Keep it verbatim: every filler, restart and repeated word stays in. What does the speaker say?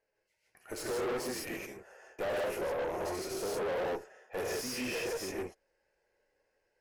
Historically speaking, Dodgeville belongs to the so-called Hessian